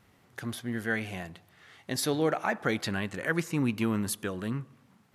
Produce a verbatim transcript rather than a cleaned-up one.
It comes from your very hand. And so, Lord, I pray tonight that everything we do in this building